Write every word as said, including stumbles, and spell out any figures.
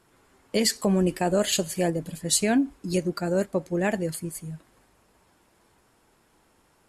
Es comunicador social de profesión y educador popular de oficio.